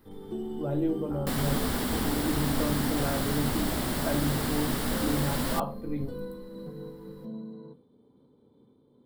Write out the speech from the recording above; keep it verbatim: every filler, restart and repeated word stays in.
valuable organic becomes a liability and goes clean up after you.